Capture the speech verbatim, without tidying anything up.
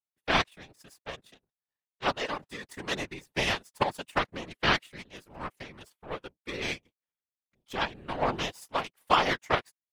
manufacturing suspension. Now, they don't do too many of these vans. Tulsa Truck Manufacturing is more famous for the big, ginormous, like fire trucks